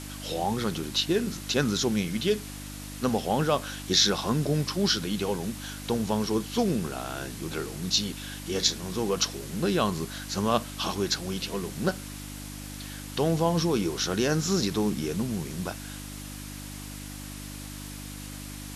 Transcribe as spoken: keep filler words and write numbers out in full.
皇上就是天子，天子受命于天，那么皇上也是横空出世的一条龙。东方说纵然有点容器，也只能做个虫的样子，怎么还会成为一条龙呢？东方朔有时连自己都也弄不明白。